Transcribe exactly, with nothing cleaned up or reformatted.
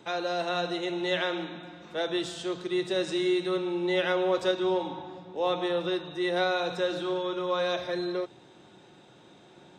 على هذه النعم، فبالشكر تزيد النعم وتدوم، وبضدها تزول ويحل